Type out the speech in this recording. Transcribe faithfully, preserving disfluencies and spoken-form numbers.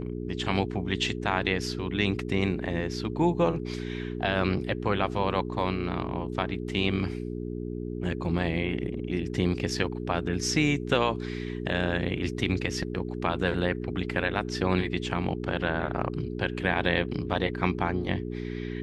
diciamo pubblicitarie su LinkedIn e su Google, um, e poi lavoro con uh, vari team eh, come il team che si occupa del sito, eh, il team che si occupa delle pubbliche relazioni, diciamo per, uh, per creare varie campagne